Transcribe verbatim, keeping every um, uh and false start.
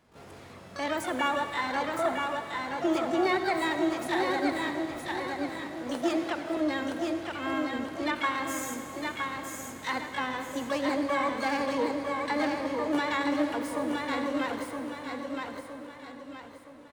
Pero sa bawat araw po, sa bawat araw po, dinadalangin sa alam, bigyan ka po ng, bigyan ka po ng lakas, lakas, at uh, tibay ng loob dahil alam ko po maraming pagsuma, magsuma, magsuma.